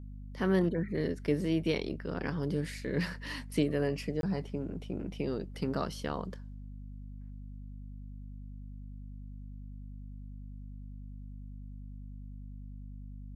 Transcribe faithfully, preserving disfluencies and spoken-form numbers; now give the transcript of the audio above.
他们就是给自己点一个，然后就是自己在那吃，就还挺挺挺有挺搞笑的。